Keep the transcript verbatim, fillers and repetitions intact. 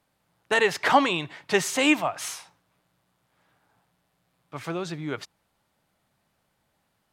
that is coming to save us. But for those of you who have